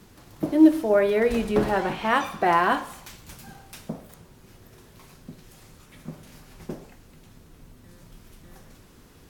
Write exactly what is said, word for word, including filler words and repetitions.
In the foyer, you do have a half bath.